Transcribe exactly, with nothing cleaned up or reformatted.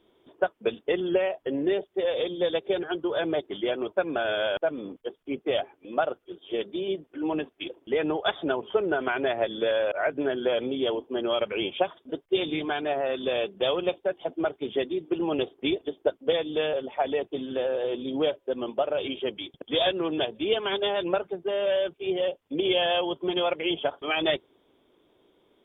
تستقبل الا الناس الا لكان عنده اماكن، لانه تم تم افتتاح مركز جديد في المونستير، لانه احنا وصلنا معناها عندنا مئة وثمانية وأربعين شخص، بالتالي معناها الدوله افتتحت مركز جديد بالمونستير لاستقبال الحالات اللي وافده من برا ايجابيه، لانه المهديه معناها المركز فيها مئة وثمانية وأربعين شخص معناها